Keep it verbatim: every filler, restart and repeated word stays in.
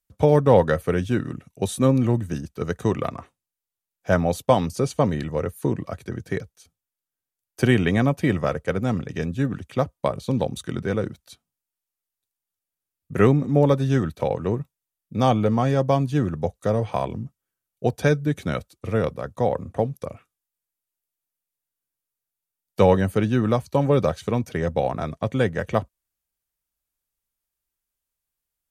Ett par dagar före jul och snön låg vit över kullarna. Hemma hos Bamses familj var det full aktivitet. Trillingarna tillverkade nämligen julklappar som de skulle dela ut. Brum målade jultavlor, Nalle-Maja band julbockar av halm och Teddy knöt röda garntomtar. Dagen före julafton var det dags för de tre barnen att lägga klappar.